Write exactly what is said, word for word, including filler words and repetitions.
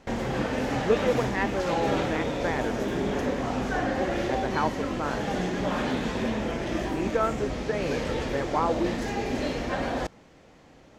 Look at what happened on that Saturday at the House of Science. We need to understand that while we